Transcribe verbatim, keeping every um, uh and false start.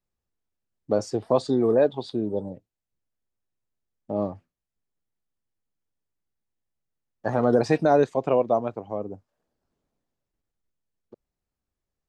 بس في فصل الولاد فصل البنات. اه. احنا مدرستنا قعدت فتره برضه عملت الحوار ده.